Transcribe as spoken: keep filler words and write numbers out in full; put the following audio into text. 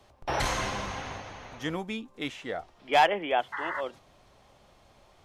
जनूबी एशिया, ग्यारह रियासतों और